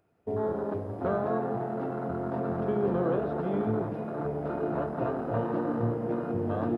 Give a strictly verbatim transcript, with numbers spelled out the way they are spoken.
Come to my rescue.